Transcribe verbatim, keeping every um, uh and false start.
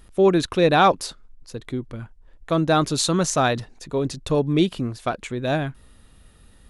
"Ford has cleared out," said Cooper. "Gone down to Summerside to go into Tobe Meeking's factory there."